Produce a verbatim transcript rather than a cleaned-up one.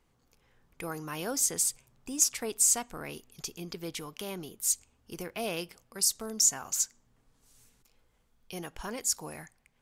During meiosis, these traits separate into individual gametes, either egg or sperm cells. In a Punnett square,